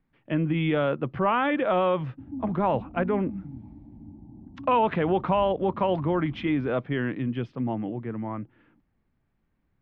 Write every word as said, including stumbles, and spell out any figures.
And the uh, the pride of oh god, I don't. Oh, okay. We'll call we'll call Gordy Cheese up here in just a moment. We'll get him on.